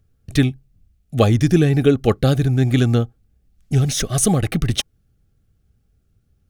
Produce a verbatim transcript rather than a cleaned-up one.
റ്റിൽ വൈദ്യുതി ലൈനുകൾ പൊട്ടാതിരുന്നെങ്കിലെന്ന് ഞാൻ ശ്വാസം അടക്കിപ്പിടിച്ചു.